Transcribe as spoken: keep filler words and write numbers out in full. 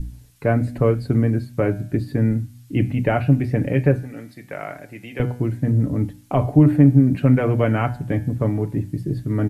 ganz toll zumindest, weil sie ein bisschen, eben die da schon ein bisschen älter sind und sie da die Lieder cool finden und auch cool finden, schon darüber nachzudenken vermutlich, wie es ist, wenn man